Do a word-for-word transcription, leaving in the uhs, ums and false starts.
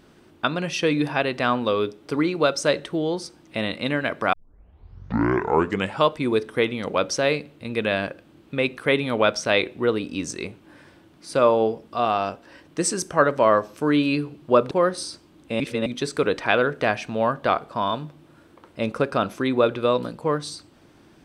I'm going to show you how to download three website tools and an internet browser that are going to help you with creating your website and going to make creating your website really easy. So uh, this is part of our free web course, and you just go to tyler dash moore dot com and click on free web development course.